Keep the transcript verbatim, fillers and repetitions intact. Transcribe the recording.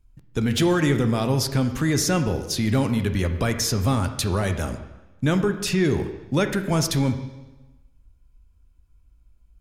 The majority of their models come pre-assembled, so you don't need to be a bike savant to ride them. Number two, Lectric wants to imp-